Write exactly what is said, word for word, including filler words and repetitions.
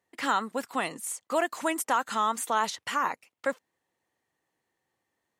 come with Quince. Go to quince.com slash pack for